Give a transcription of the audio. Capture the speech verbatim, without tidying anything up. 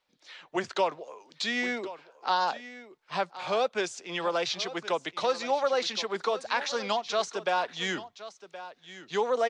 with God? Do you, God, uh, do you have uh, purpose in your relationship with God? Because your relationship with God is actually not just about you. Your relationship